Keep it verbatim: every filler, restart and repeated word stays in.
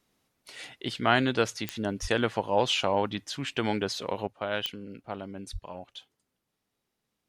Ich meine, dass die Finanzielle Vorausschau die Zustimmung des Europäischen Parlaments braucht.